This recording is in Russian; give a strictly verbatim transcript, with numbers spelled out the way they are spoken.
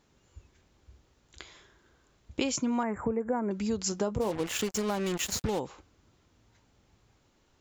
песня мои хулиганы бьют за добро большие дела меньше слов